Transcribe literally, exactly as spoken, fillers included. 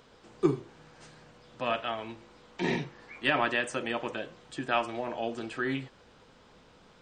But, um, yeah, my dad set me up with that two thousand one Alden Tree.